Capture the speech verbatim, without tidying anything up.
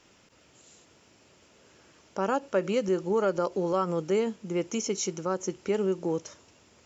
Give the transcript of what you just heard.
парад победы города улан удэ две тысячи двадцать первый год